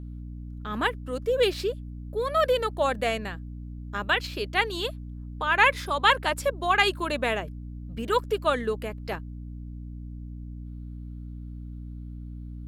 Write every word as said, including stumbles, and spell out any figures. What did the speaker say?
আমার প্রতিবেশী কোনোদিনও কর দেয় না, আবার সেটা নিয়ে পাড়ার সবার কাছে বড়াই করে বেড়ায়। বিরক্তিকর লোক একটা!